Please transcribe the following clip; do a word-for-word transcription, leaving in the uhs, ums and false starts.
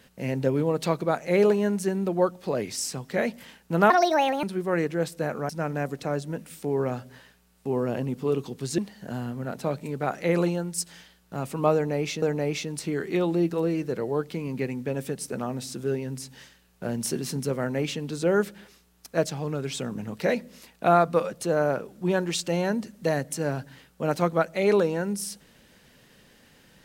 And uh, we want to talk about aliens in the workplace, okay? Now, not illegal aliens. We've already addressed that, right? It's not an advertisement for uh, for uh, any political position. Uh, we're not talking about aliens uh, from other nations, other nations here illegally that are working and getting benefits that honest civilians uh, and citizens of our nation deserve. That's a whole nother sermon, okay? Uh, but uh, we understand that uh, when I talk about aliens,